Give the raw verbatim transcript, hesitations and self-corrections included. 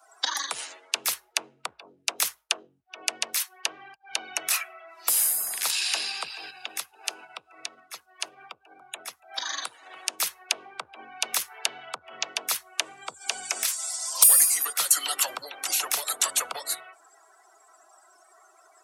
Why they even acting like I won't push a button, touch a button?